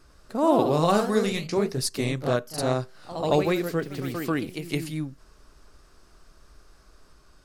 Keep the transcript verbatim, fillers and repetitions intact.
Oh, well, I really enjoyed this game, but uh, I'll wait for it to be free. If you